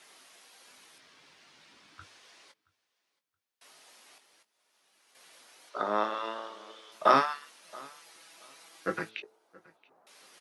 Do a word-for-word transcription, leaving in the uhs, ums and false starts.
ああ、ああ、なんだっけ。